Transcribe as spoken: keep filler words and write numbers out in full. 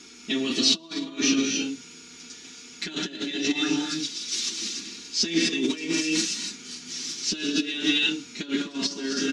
And with the sawing motion, cut that hinge line. Same for the wing. Set it in, cut across there.